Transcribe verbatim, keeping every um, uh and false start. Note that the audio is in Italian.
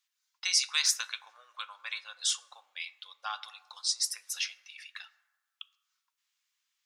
Tesi questa che comunque non merita nessun commento, dato l'inconsistenza scientifica.